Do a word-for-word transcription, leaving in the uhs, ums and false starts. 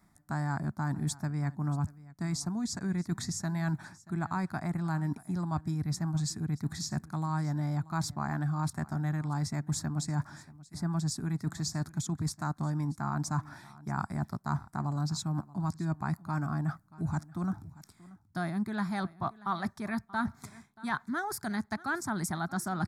ja jotain ystäviä, kun ovat töissä muissa yrityksissä, niin on kyllä aika erilainen ilmapiiri semmoisissa yrityksissä, jotka laajenee ja kasvaa, ja ne haasteet on erilaisia kuin semmoisissa yrityksissä, jotka supistaa toimintaansa, ja, ja tota, tavallaan se oma työpaikka on aina uhattuna. Toi on kyllä helppo allekirjoittaa. Ja mä uskon, että kansallisella tasolla